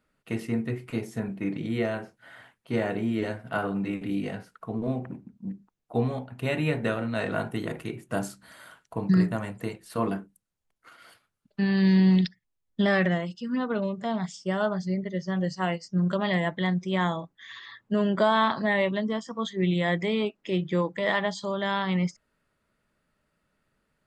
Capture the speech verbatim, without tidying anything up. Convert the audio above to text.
¿Qué sientes que sentirías? ¿Qué harías? ¿A dónde irías? ¿Cómo, cómo, qué harías de ahora en adelante ya que estás Mm, completamente sola? mm, la verdad es que es una pregunta demasiado, demasiado interesante, ¿sabes? Nunca me la había planteado. Nunca me había planteado esa posibilidad de que yo quedara sola en este